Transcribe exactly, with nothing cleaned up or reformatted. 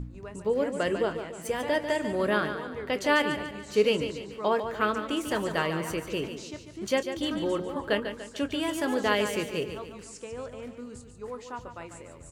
Bore Barua ज्यादातर मोरान, कचारी, चिरिंग और खामती समुदायों से थे, जबकि बोरफुकन चुटिया समुदाय से थे।